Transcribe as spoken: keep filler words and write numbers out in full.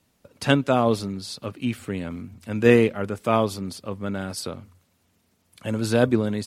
ten thousands of Ephraim, and they are the thousands of Manasseh. And of Zebulun he